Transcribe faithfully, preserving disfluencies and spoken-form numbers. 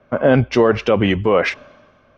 and George W. Bush.